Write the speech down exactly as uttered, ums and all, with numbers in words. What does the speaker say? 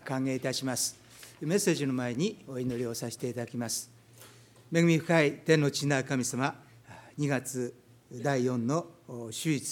歓迎いたします。メッセージの前にお祈りをさせていただきます。恵み深い天の父なる神様、にがつだいよんの主日